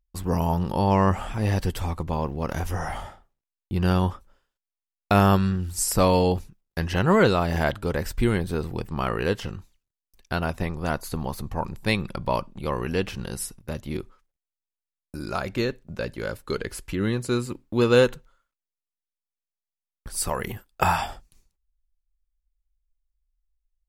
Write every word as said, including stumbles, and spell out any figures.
was wrong, or I had to talk about whatever, you know? Um, so, in general, I had good experiences with my religion. And I think that's the most important thing about your religion, is that you like it, that you have good experiences with it. Sorry. Uh.